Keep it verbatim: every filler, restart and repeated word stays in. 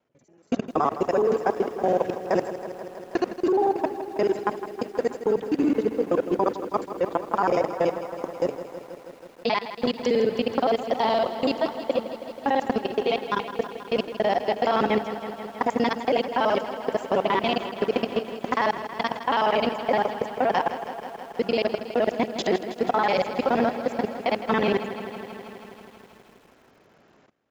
Yeah, we do because uh, we personally did not receive the government has not selected our organic we have our instead of this product to give a protection to bias because not the